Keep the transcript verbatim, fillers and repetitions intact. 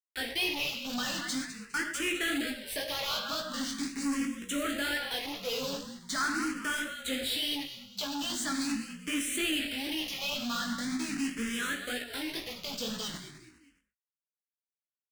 करते हैं हमारी थिएटर में सकारात्मक दृष्टिकोण, जोरदार अनुप्रयोग, जागरूकता, जनशील, चंगे समय, इससे पूरी जगह मानदंडों की बुनियाद पर अंक तत्व जनता